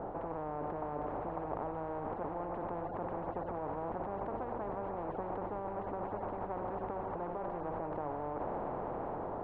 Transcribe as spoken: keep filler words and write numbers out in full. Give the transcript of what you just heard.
która te dziewczyny, ale łączy to jest oczywiście słowo. To, to jest to, co jest najważniejsze i to, co myślę wszystkich artystów najbardziej zachęcało.